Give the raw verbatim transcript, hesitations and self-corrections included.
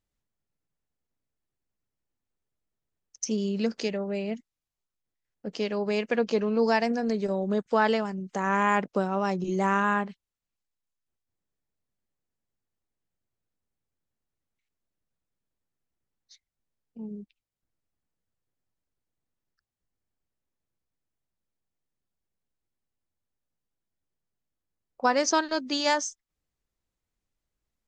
Sí, los quiero ver, los quiero ver, pero quiero un lugar en donde yo me pueda levantar, pueda bailar. Mm, ¿Cuáles son los días?